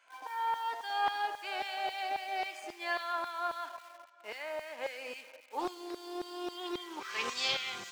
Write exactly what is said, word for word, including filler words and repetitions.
Ей, ухни.